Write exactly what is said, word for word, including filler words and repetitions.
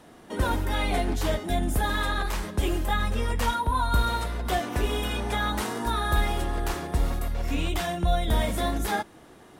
Một ngày em chợt nhận ra tình ta như đóa hoa đợi khi nắng mai, khi đôi môi lại răng rớt.